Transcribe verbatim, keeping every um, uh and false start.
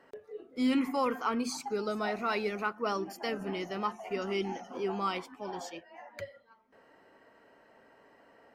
Un ffordd annisgwyl y mae rhai yn rhagweld defnydd y mapio hyn yw maes polisi.